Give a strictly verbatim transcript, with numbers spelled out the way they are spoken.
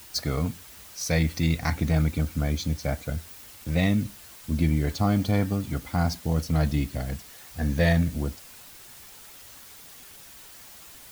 school, safety, academic information, et cetera. Then we'll give you your timetables, your passports and I D cards, and then with